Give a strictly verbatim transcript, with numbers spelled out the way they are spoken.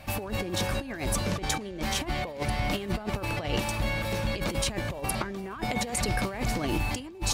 fourth inch clearance between the check bolt and bumper plate. If the check bolts are not adjusted correctly, damage